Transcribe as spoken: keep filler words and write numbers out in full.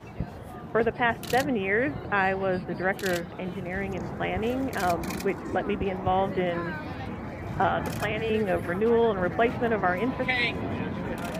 For the past seven years, I was the Director of Engineering and Planning, um, which let me be involved in uh, the planning of renewal and replacement of our infrastructure.